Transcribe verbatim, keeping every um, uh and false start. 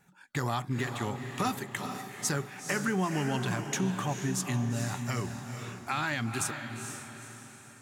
Go out and get your perfect copy. So everyone will want to have two copies in their home. I am disappointed.